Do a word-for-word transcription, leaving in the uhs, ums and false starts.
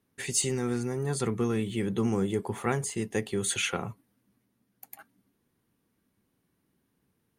Офіційне визнання зробило її відомою як у Франції, так і у США.